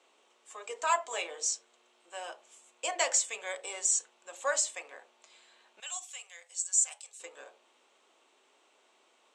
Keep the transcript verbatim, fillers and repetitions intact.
For guitar players, the index finger is the first finger. Middle finger is the second finger.